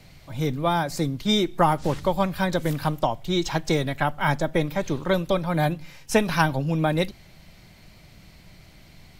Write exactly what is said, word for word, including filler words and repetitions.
เห็นว่าสิ่งที่ปรากฏก็ค่อนข้างจะเป็นคำตอบที่ชัดเจนนะครับอาจจะเป็นแค่จุดเริ่มต้นเท่านั้นเส้นทางของฮุนมาเน็ต